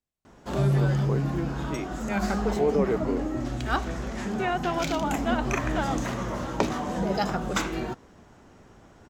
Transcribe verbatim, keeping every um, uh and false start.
いや、行動力。あ？いや、たまたまだ。それが隠し。